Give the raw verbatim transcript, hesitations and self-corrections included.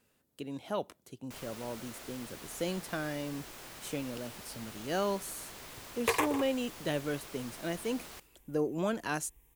getting help, taking care of all these things at the same time, sharing your life with somebody else. There's so many diverse things. And I think the one aspect